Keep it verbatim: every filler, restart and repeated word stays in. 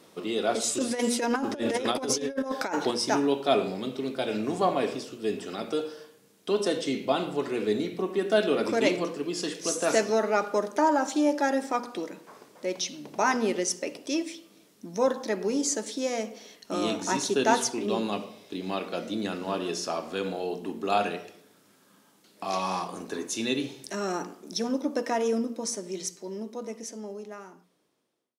Era subvenționată, subvenționată de Consiliul de Local. Consiliul da. Local. În momentul în care nu va mai fi subvenționată, toți acei bani vor reveni proprietarilor, adică Corect. Ei vor trebui să-și plătească. Se vor raporta la fiecare factură. Deci banii respectivi vor trebui să fie uh, Există achitați riscul, prin... doamna primar, ca din ianuarie să avem o dublare a întreținerii? Uh, e un lucru pe care eu nu pot să vi-l spun, nu pot decât să mă uit la